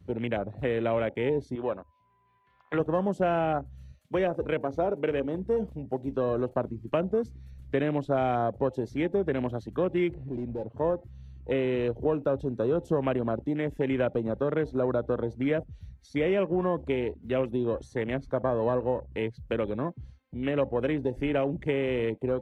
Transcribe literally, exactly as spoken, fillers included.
pero mirad eh, la hora que es y bueno, lo que vamos a... Voy a repasar brevemente un poquito los participantes. Tenemos a Poche siete, tenemos a Psychotic, Linder Hot, eh, Volta ochenta y ocho, Mario Martínez, Celida Peña Torres, Laura Torres Díaz. Si hay alguno que, ya os digo, se me ha escapado o algo, espero que no, me lo podréis decir, aunque creo